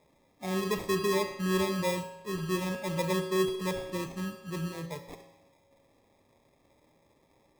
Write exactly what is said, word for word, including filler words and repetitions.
and the city of Nuremberg is given a double-page illustration with no text.